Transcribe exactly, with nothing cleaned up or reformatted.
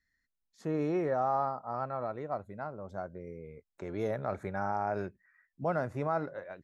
Sí, ha, ha ganado la liga al final, o sea que, que bien, al final. Bueno, encima, eh,